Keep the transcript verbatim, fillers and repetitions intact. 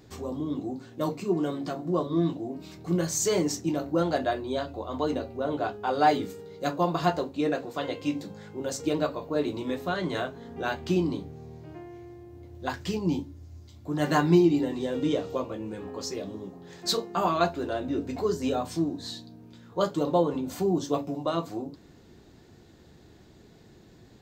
wa Mungu, na ukiwa unamtambua Mungu, kuna sense inakuanga ndani yako ambayo inakuanga alive, ya kwamba hata ukienda kufanya kitu unasikianga kwa kweli nimefanya, lakini lakini kuna dhamiri inaniambia kwamba nimemkosea Mungu. So hawa watu wanaambiwa because they are fools. Watu ambao ni fools, wapumbavu,